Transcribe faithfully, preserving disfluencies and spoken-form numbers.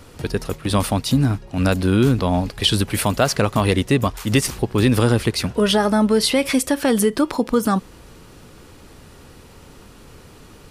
peut-être plus enfantine, qu'on a d'eux dans quelque chose de plus fantasque, alors qu'en réalité, ben, l'idée c'est de proposer une vraie réflexion. Au Jardin Bossuet, Christophe Alzetto propose un